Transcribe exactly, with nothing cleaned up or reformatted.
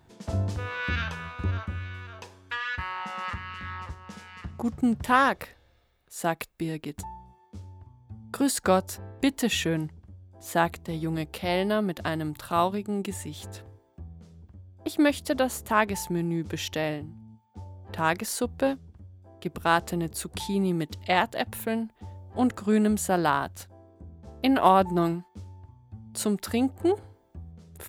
Guten Tag, sagt Birgit. Grüß Gott, bitteschön, sagt der junge Kellner mit einem traurigen Gesicht. Ich möchte das Tagesmenü bestellen. Tagessuppe, gebratene Zucchini mit Erdäpfeln und grünem Salat. In Ordnung. Zum Trinken?